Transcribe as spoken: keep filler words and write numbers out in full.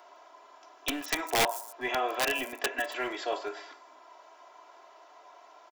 In Singapore, we have very limited natural resources.